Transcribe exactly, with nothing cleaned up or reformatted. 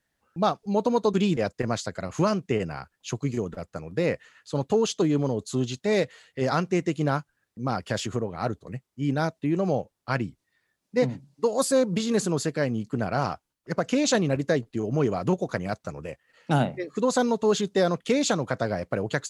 まあ、もともとフリーでやってましたから不安定な職業だったので、その投資というものを通じて、えー、安定的な、まあ、キャッシュフローがあるとね、いいなっていうのもあり、で、うん、どうせビジネスの世界に行くなら、やっぱ経営者になりたいっていう思いはどこかにあったので、はい、で不動産の投資ってあの経営者の方がやっぱりお客